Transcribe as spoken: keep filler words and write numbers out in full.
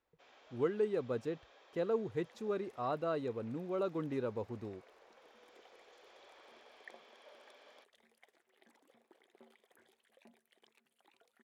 ಒಳ್ಳೆಯ ಬಜೆಟ್ ಕೆಲವು ಹೆಚ್ಚುವರಿ ಆದಾಯವನ್ನು ಒಳಗೊಂಡಿರಬಹುದು.